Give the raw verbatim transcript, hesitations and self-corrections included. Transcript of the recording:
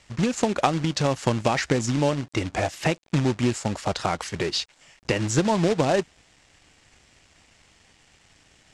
Mobilfunkanbieter von Waschbär Simon den perfekten Mobilfunkvertrag für dich. Denn Simon Mobile